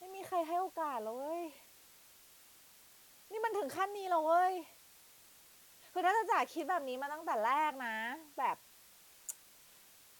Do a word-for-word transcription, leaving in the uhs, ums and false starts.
ไม่มีใครให้โอกาสแล้วเว้ยนี่มันถึงขั้นนี้แล้วเว้ยคือถ้าจะจ่าคิดแบบนี้มาตั้งแต่แรกนะแบบ